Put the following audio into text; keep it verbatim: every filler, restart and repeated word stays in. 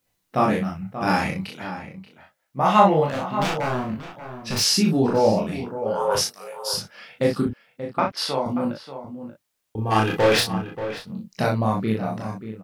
tarinan päähenkilö. Mä haluan, että mä oon se sivurooli alastajassa. Et kun et katsoo mun, kun mä oon poistunut tämän maan pinnalta,